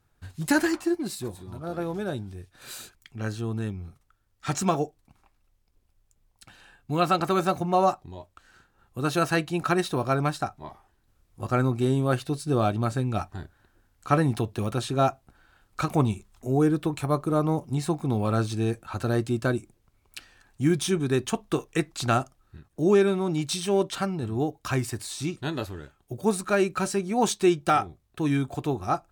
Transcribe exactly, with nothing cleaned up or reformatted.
いただいてるんですよ。なかなか読めないんで。ラジオネーム初孫。もぐらさん、片林さん、こんばんは。まあ、私は最近彼氏と別れました、まあ、別れの原因は一つではありませんが、はい、彼にとって私が過去に オーエル とキャバクラの二足のわらじで働いていたり、 YouTube でちょっとエッチな オーエル の日常チャンネルを開設し、なんだそれ、お小遣い稼ぎをしていたということが